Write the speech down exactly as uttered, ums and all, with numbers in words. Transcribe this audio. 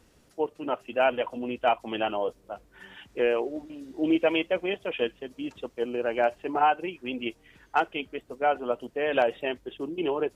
fortuna affidarli a comunità come la nostra. Eh, un, unitamente a questo c'è il servizio per le ragazze madri, quindi anche in questo caso la tutela è sempre sul minore,